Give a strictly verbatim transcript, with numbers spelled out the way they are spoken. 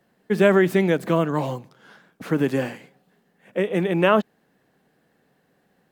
Here's everything that's gone wrong for the day. And, and, and now